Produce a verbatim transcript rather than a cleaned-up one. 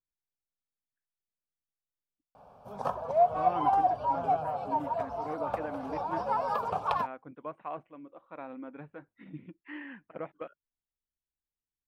اه انا كنت في مدرسة حكومي كانت قريبة كده من بيتنا. كنت بصحى اصلا متأخر على المدرسة. اروح بقى.